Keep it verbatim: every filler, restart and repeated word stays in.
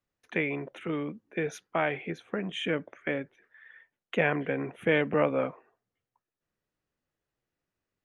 obtained through this by his friendship with Camden Fairbrother.